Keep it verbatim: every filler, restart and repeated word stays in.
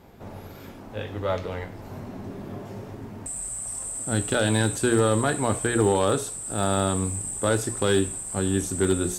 Yeah, good way of doing it. Okay, now to uh, make my feeder wires, um, basically I used a bit of this